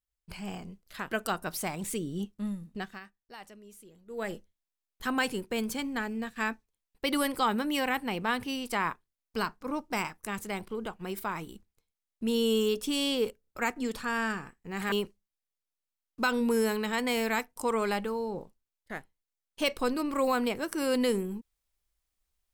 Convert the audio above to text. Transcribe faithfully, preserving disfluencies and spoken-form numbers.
แทนประกอบกับแสงสีนะคะและอาจจะมีเสียงด้วยทำไมถึงเป็นเช่นนั้นนะคะไปดูกันก่อนว่ามีรัฐไหนบ้างที่จะปรับรูปแบบการแสดงพลุดอกไม้ไฟมีที่รัฐยูทาห์นะคะบางเมืองนะคะในรัฐโคโลราโดเหตุผลรวมๆเนี่ยก็คือหนึ่ง